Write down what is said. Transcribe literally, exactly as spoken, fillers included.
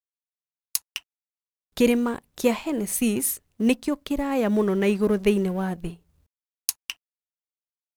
Kĩrĩma kĩa Henesys nĩkĩo kĩraya mũno na igũrũ thĩinĩ wa thĩ.